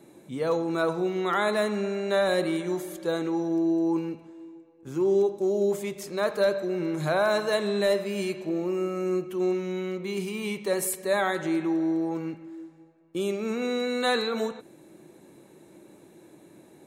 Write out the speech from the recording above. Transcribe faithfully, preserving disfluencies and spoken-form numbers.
يوم هم على النار يفتنون ذوقوا فتنتكم هذا الذي كنتم به تستعجلون إن المتقين